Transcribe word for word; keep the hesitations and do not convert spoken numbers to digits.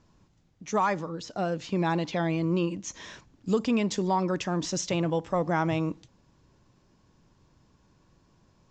drivers of humanitarian needs. Looking into longer-term sustainable programming